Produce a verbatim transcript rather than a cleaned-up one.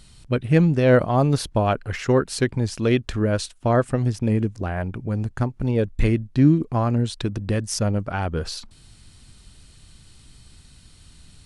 But him there on the spot a short sickness laid to rest far from his native land, when the company had paid due honours to the dead son of Abas.